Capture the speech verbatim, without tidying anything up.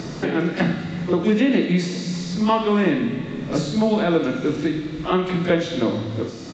Um, but within it, you smuggle in a small element of the unconventional.